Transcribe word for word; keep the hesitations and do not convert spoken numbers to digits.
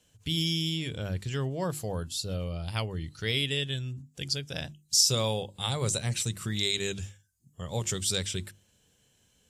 be, because uh, you're a Warforged, so uh, how were you created and things like that? So I was actually created, or Ultros was actually